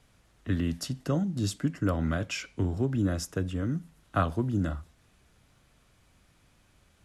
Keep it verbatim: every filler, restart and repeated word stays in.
Les Titans disputent leurs matchs au Robina Stadium à Robina.